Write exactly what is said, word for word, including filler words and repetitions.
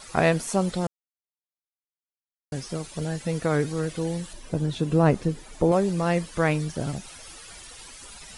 I am sometimes myself when I think over it all, that I should like to blow my brains out.